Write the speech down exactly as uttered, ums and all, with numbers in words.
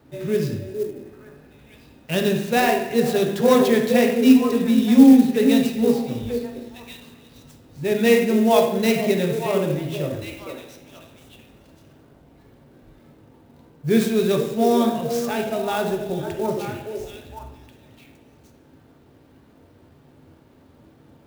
prison. And in fact, it's a torture technique to be used against Muslims. They made them walk naked in front of each other. This was a form of psychological torture.